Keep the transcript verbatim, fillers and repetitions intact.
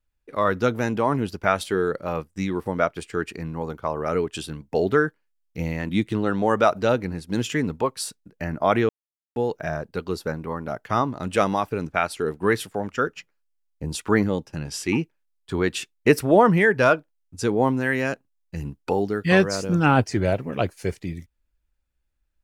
Are Doug Van Dorn, who's the pastor of the Reformed Baptist Church in Northern Colorado, which is in Boulder. And you can learn more about Doug and his ministry in the books and audio at douglas van dorn dot com. I'm John Moffitt. I'm the pastor of Grace Reformed Church in Spring Hill, Tennessee, to which it's warm here, Doug. Is it warm there yet? In Boulder, Colorado? It's not too bad. We're like fifty.